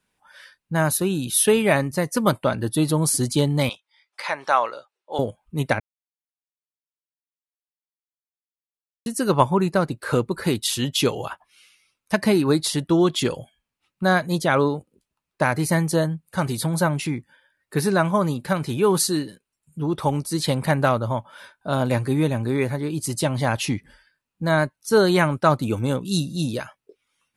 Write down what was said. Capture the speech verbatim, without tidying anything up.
那所以虽然在这么短的追踪时间内看到了哦，你打这个保护力到底可不可以持久啊？它可以维持多久？那你假如打第三针抗体冲上去，可是然后你抗体又是如同之前看到的齁，呃两个月两个月它就一直降下去，那这样到底有没有意义啊？